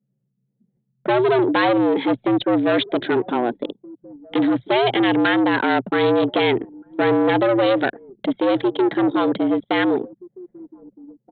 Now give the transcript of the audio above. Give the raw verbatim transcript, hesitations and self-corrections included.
President Biden has since reversed the Trump policy, and Jose and Armanda are applying again for another waiver to see if he can come home to his family.